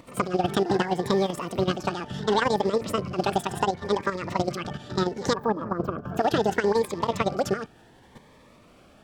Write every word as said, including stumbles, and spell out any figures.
something like ten billion dollars in ten years uh, to bring this drug out. And the reality is that ninety percent of the drugs they start to study end up falling out before they reach market. And you can't afford that long term. So what we're trying to do is find ways to better target which molecules